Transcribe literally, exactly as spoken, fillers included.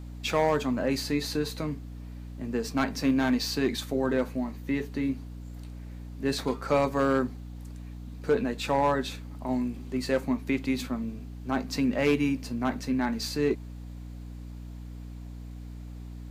charge on the A C system in this nineteen ninety-six Ford F one fifty. This will cover putting a charge on these F one fifties from nineteen eighty to nineteen ninety-six.